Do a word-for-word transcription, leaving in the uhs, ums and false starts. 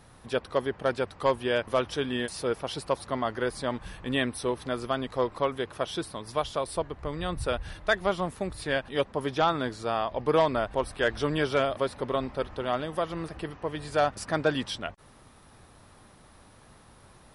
Dziadkowie, pradziadkowie walczyli z faszystowską agresją Niemców. Nazywanie kogokolwiek faszystą, zwłaszcza osoby pełniące tak ważną funkcję i odpowiedzialnych za obronę Polski, jak żołnierze Wojsk Obrony Terytorialnej, uważam takie wypowiedzi za skandaliczne.